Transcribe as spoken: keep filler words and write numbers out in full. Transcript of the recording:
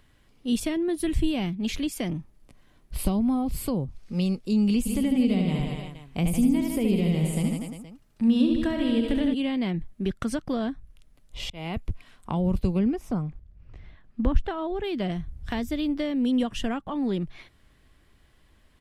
Исәнме, Зөлфия, нишлисең? Саумы, Алсу, мин инглиз телен өйрәнәм. Ә син нәрсә өйрәнәсең? Мин Корея телен өйрәнәм. Бик кызыклы. Шәп, авыр түгелме соң? Башта авыр иде. Хәзер инде мин яхшырак аңлыйм.